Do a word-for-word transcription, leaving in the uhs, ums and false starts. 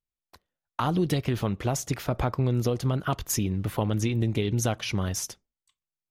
Aludeckel von Plastikverpackungen sollte man abziehen, bevor man sie in den gelben Sack schmeißt.